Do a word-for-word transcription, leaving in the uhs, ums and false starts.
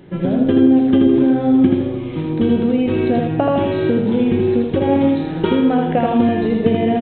Tudo isso é passo, tudo isso traz uma calma de verão.